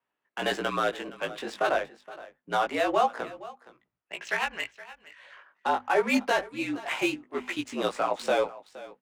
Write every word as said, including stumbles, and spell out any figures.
and as an Emergent Ventures Fellow. Nadia, welcome. Thanks for having me. Uh, I read that you hate repeating yourself, so